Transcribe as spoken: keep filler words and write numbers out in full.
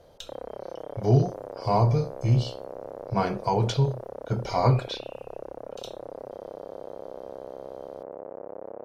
Wo habe ich mein Auto geparkt?